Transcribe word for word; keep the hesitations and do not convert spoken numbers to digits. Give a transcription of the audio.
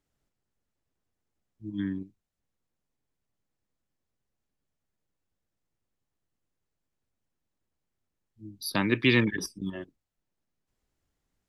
Hmm. Sen de birindesin yani.